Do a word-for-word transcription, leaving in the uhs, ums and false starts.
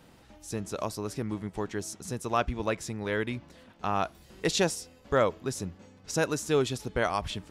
Since, also, let's get Moving Fortress. Since a lot of people like Singularity, uh, it's just, bro, listen. Sightless Steel is just the better option for